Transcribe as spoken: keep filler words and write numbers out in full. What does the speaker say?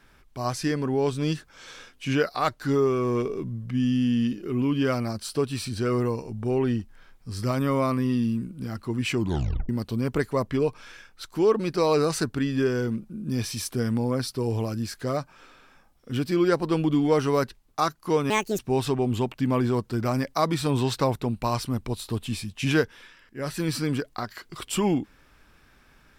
pásiem rôznych. Čiže ak by ľudia nad stotisíc eur boli zdaňovaní nejakou vyššou daňou, ma to neprekvapilo. Skôr mi to ale zase príde nesystémové z toho hľadiska, že tí ľudia potom budú uvažovať, ako nejakým spôsobom zoptimalizovať tie dane, aby som zostal v tom pásme pod sto tisíc. Čiže ja si myslím, že ak chcú